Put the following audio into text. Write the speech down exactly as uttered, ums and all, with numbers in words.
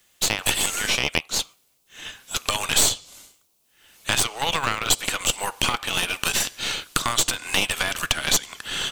sandals in your shavings. A bonus. As the world around us becomes more populated with constant native advertising,